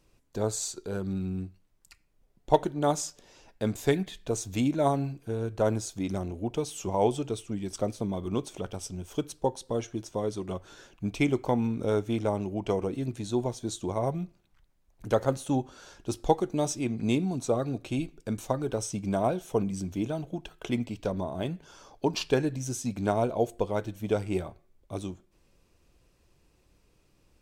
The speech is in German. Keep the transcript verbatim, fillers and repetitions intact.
Das ähm, Pocket N A S empfängt das W L A N äh, deines W L A N-Routers zu Hause, das du jetzt ganz normal benutzt. Vielleicht hast du eine Fritzbox beispielsweise oder einen Telekom-W L A N-Router oder irgendwie sowas wirst du haben. Da kannst du das Pocket N A S eben nehmen und sagen, okay, empfange das Signal von diesem W L A N-Router, klinke ich da mal ein und stelle dieses Signal aufbereitet wieder her. Also